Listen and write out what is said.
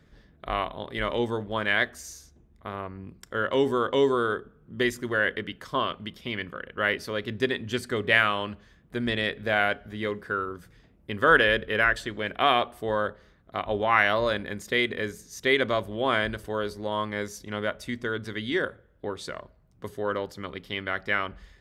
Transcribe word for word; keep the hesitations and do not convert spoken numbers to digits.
uh, you know, over one x, um, or over over basically where it become became inverted, right? So like it didn't just go down the minute that the yield curve inverted. It actually went up for uh, a while and, and stayed as stayed above one for as long as, you know, about two thirds of a year or so before it ultimately came back down